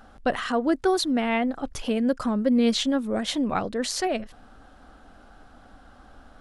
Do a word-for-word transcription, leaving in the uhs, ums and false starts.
But how would those men obtain the combination of Russian Wilder's safe?